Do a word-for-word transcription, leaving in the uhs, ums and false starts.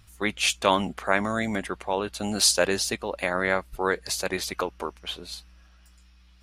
Bridgeton Primary Metropolitan Statistical Area for statistical purposes.